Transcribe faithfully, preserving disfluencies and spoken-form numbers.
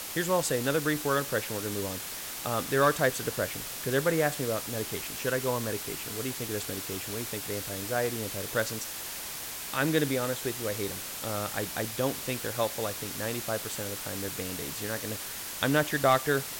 here's what I'll say. Another brief word on depression. We're going to move on. Um, there are types of depression, because everybody asks me about medication. Should I go on medication? What do you think of this medication? What do you think of the anti-anxiety, antidepressants? I'm going to be honest with you, I hate them. Uh, I, I don't think they're helpful. I think ninety-five percent of the time they're Band-Aids. You're not going to, I'm not your doctor.